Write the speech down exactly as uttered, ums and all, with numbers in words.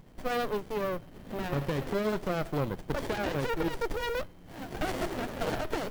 Toilet we feel no. Okay, toilet's off limits. But shower is... Okay.